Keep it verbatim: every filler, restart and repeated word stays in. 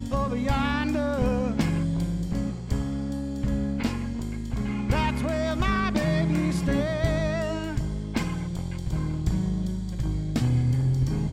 Over yonder, that's where my baby stays.